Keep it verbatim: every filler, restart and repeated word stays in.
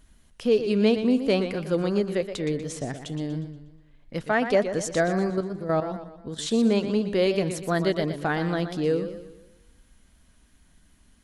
Kate, you make me think of the winged victory this afternoon. If I get this darling little girl, will she make me big and splendid and fine like you?